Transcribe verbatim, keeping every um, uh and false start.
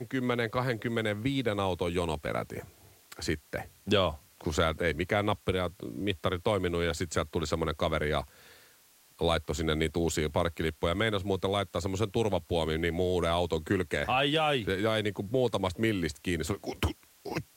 kymmenen kaksikymmentäviisi auton jono peräti sitten. Joo. Kun sieltä ei mikään nappari ja mittari toiminut ja sitten sieltä tuli semmoinen kaveri ja laittoi sinne niitä uusia parkkilippuja. Meinas muuten laittaa semmoisen turvapuomin niin mun uuden auton kylkeen. Ai ai. Se jäi niinku muutamasta millistä kiinni. Se oli